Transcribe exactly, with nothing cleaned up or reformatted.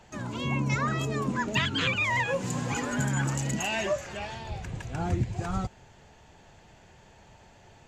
Nice job. Nice job.